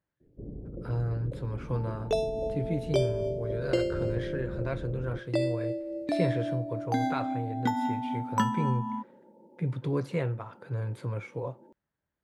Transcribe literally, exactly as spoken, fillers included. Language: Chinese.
嗯，怎么说呢？这毕竟我觉得可能是很大程度上是因为现实生活中大团圆的结局可能并并不多见吧，可能这么说。